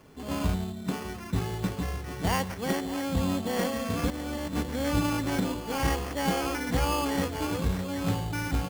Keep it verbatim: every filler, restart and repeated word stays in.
That's when you leave it in the green and you can't say no if you sleep.